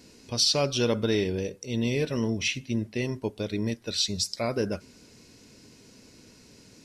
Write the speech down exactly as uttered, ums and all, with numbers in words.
Il passaggio era breve e ne erano usciti in tempo per rimettersi in strada ed a